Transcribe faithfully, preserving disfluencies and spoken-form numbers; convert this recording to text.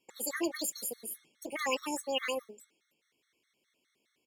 is the only land species to grow in Ellesmere Island.